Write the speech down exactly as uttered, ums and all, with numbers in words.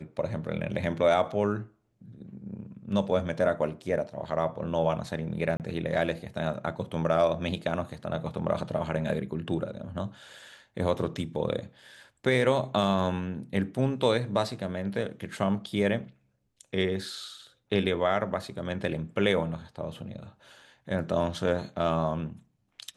Por ejemplo, en el ejemplo de Apple, no puedes meter a cualquiera a trabajar a Apple, no van a ser inmigrantes ilegales que están acostumbrados, mexicanos que están acostumbrados a trabajar en agricultura, digamos, ¿no? Es otro tipo de... Pero am, el punto es básicamente que Trump quiere es elevar básicamente el empleo en los Estados Unidos. Entonces, am,